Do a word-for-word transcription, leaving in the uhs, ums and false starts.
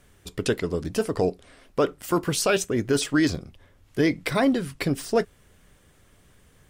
It's particularly difficult, but for precisely this reason. They kind of conflict.